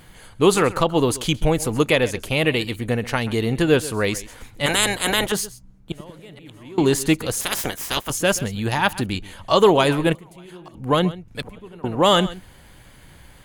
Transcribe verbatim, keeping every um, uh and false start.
Those are a couple of those key points to look at as a candidate if you're going to try and get into this race. And then, and then just, you know, again, be realistic assessment, self-assessment. You have to be. Otherwise, we're going to run, people are going to run